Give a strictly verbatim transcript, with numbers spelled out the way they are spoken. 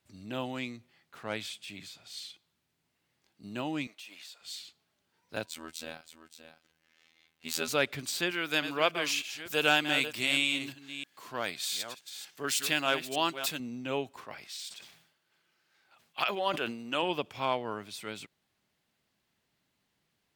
knowing Christ Jesus. Knowing Jesus. That's where it's at. That's where it's at. He says, I consider them rubbish that I may gain Christ. Verse ten, I want to know Christ. I want to know the power of his resurrection.